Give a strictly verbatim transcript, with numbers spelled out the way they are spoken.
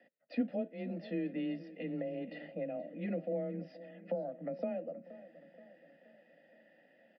to put into these inmate, you know, uniforms for Arkham Asylum.